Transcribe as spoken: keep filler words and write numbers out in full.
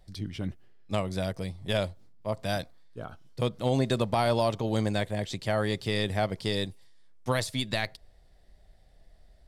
institution. No, exactly. Yeah. Fuck that. Yeah. So only to the biological women that can actually carry a kid, have a kid, breastfeed that